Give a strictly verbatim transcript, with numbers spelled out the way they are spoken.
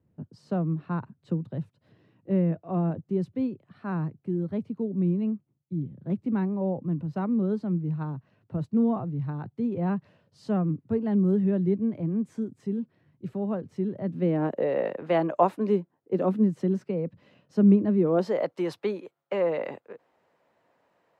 som har togdrift. Øh, og D S B har givet rigtig god mening i rigtig mange år, men på samme måde som vi har PostNord og vi har D R, som på en eller anden måde hører lidt en anden tid til i forhold til at være, øh, være en offentlig, et offentligt selskab, så mener vi også, at D S B øh,